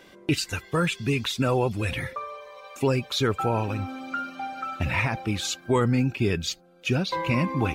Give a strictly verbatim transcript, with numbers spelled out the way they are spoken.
It's the first big snow of winter. Flakes are falling, and happy, squirming kids just can't wait.